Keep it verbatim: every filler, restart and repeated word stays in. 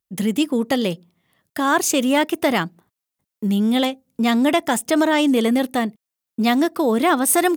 ധൃതി കൂട്ടല്ലേ. കാർ ശരിയാക്കിത്തരാം. നിങ്ങളെ ഞങ്ങടെ കസ്റ്റമറായി നിലനിർത്താൻ ഞങ്ങക്ക് ഒരവസരം